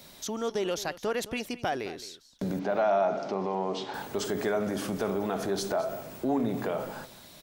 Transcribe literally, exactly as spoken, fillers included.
uno de los actores principales. Invitar a todos los que quieran disfrutar de una fiesta única